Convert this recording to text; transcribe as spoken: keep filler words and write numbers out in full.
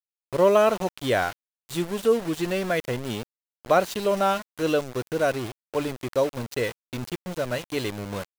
रलार हकीया जिगुजौ गुजिनै मायथाइनि बार्सिलना गोलोम बोथोरारि अलिम्पिकआव मोनसे दिन्थिफुंजानाय गेलेमुमोन।